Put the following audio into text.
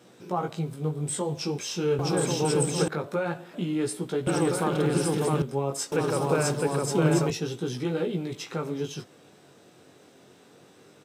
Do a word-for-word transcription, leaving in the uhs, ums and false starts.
Parking w Nowym Sączu przy P K P i jest tutaj dużo otwartych władz P K P. Myślę, że też wiele innych ciekawych rzeczy.